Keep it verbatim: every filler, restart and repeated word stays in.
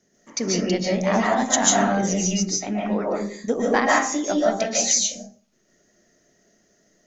Activated the alpha channel is used to encode the opacity of a texture.